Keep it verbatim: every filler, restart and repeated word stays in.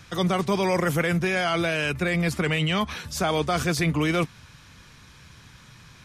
A contar todo lo referente al eh, tren extremeño, sabotajes incluidos.